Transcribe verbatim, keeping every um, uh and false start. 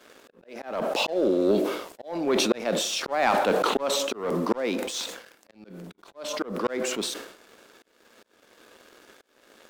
They had a pole on which they had strapped a cluster of grapes, and the cluster of grapes was